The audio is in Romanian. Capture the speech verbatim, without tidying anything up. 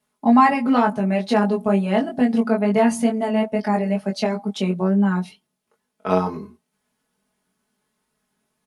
O mare gloată mergea după el pentru că vedea semnele pe care le făcea cu cei bolnavi. Um,